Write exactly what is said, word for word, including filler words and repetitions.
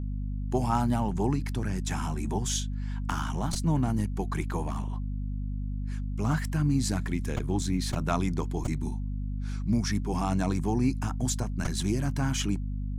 Poháňal voly, ktoré ťahali voz a hlasno na ne pokrikoval. Plachtami zakryté vozy sa dali do pohybu. Muži poháňali voly a ostatné zvieratá šli